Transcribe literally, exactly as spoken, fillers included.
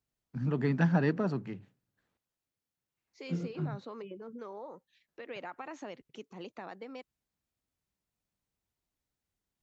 ¿Lo que necesitas arepas o qué? Sí, sí, más o menos, no. Pero era para saber qué tal estabas de